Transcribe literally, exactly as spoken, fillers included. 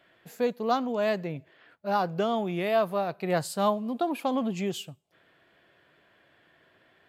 feito lá no Éden, Adão e Eva, a criação, não estamos falando disso.